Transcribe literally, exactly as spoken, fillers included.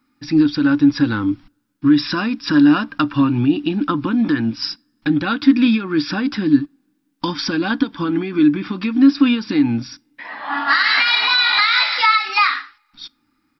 Blessings of Salat and Salam. Recite Salat upon me in abundance. Undoubtedly your recital of Salat upon me will be forgiveness for your sins.